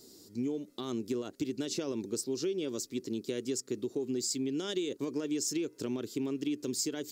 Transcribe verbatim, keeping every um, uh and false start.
Днем ангела. Перед началом богослужения воспитанники Одесской духовной семинарии во главе с ректором архимандритом Серафимом